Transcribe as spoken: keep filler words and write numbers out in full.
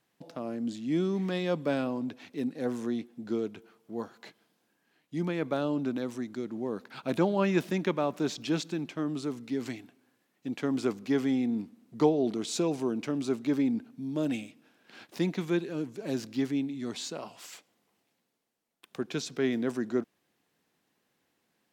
times you may abound in every good work. You may abound in every good work. I don't want you to think about this just in terms of giving, in terms of giving gold or silver, in terms of giving money. Think of it as giving yourself. Participating in every good